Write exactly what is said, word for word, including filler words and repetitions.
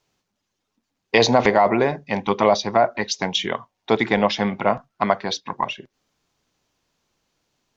És navegable en tota la seva extensió, tot i que no s'empra amb aquest propòsit.